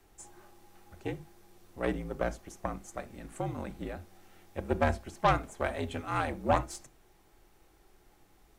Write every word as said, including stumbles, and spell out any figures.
Okay, writing the best response slightly informally here. If the best response where agent I wants to